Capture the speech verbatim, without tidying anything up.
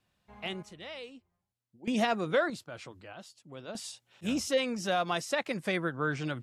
And today, we have a very special guest with us. Yeah. He sings uh, my second favorite version of